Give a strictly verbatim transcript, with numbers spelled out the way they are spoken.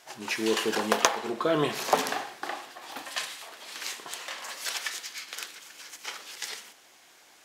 Ничего особо нет под руками.